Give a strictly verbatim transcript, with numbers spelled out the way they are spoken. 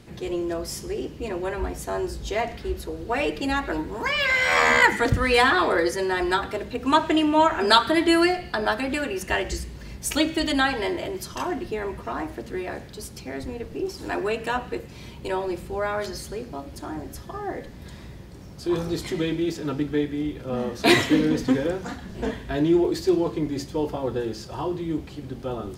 Getting no sleep. You know, one of my sons, Jet, keeps waking up and rah, for three hours, and I'm not going to pick him up anymore. I'm not going to do it. I'm not going to do it. He's got to just sleep through the night, and, and it's hard to hear him cry for three hours. It just tears me to pieces. And I wake up with, you know, only four hours of sleep all the time. It's hard. So you have these two babies and a big baby, uh, so babies together, and you're still working these twelve hour days. How do you keep the balance?